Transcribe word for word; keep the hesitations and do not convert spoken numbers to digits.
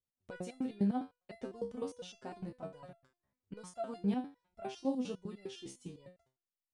По тем временам это был просто шикарный подарок. Но с того дня прошло уже более шести лет.